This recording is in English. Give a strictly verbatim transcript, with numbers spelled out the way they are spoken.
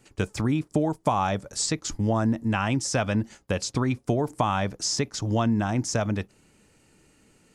to three four five, six one nine seven. That's three four five, six one nine seven to